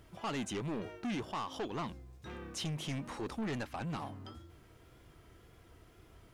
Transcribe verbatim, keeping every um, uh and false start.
话类节目《对话后浪》，倾听普通人的烦恼。